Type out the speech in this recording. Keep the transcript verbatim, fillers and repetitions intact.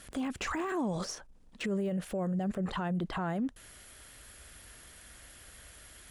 They have trowels, Julie informed them from time to time.